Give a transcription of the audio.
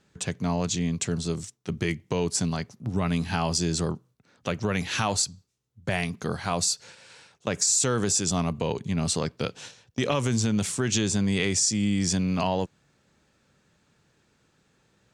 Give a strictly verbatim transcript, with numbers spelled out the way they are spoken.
technology in terms of the big boats and like running houses or like running house bank or house like services on a boat, you know, so like the, the ovens and the fridges and the A Cs and all of